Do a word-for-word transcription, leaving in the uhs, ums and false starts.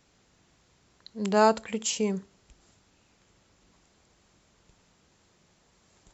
да отключи